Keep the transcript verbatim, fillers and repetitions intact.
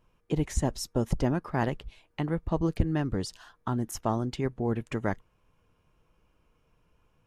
It accepts both Democratic and Republican members on its volunteer board of directors.